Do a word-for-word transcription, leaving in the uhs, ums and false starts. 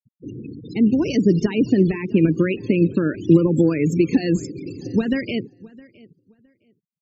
And boy, is a Dyson vacuum a great thing for little boys, because whether it's